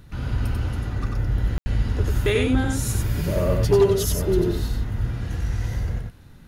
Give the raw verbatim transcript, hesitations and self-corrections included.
The famous uh, Bullet Schools.